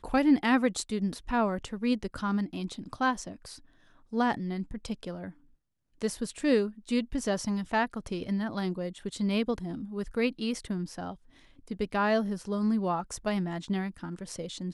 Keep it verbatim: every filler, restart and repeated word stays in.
quite an average student's power to read the common ancient classics, Latin in particular. This was true, Jude possessing a faculty in that language which enabled him, with great ease to himself, to beguile his lonely walks by imaginary conversations